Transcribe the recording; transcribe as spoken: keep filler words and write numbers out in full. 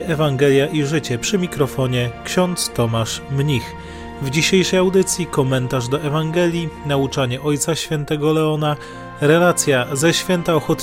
Ewangelia i życie, przy mikrofonie ksiądz Tomasz Mnich. W dzisiejszej audycji komentarz do Ewangelii, nauczanie Ojca Świętego Leona, relacja ze święta ochotniczego